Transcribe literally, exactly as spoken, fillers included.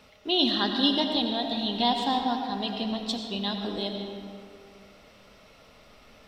މިއީ ހަގީގަތެއް ނުވަތަ ހިނގައިފައިވާ ކަމެއްގެ މައްޗަށް ބިނާކޮށްލެއްވި